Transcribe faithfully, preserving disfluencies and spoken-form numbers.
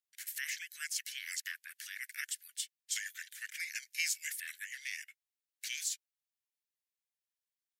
Professional grade supplies backed by product experts, so you can quickly and easily find what you need. Plus,